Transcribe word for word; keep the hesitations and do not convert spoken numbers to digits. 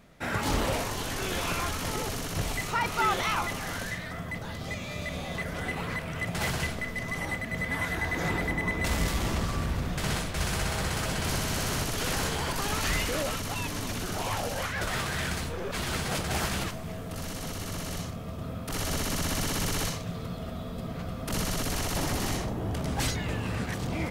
Pipe bomb out!